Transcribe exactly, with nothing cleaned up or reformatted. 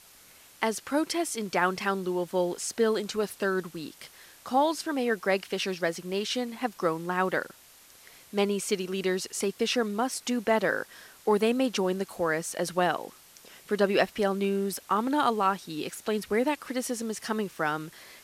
As protests in downtown Louisville spill into a third week, calls for Mayor Greg Fisher's resignation have grown louder. Many city leaders say Fisher must do better, or they may join the chorus as well. For W F P L News, Amina Allahi explains where that criticism is coming from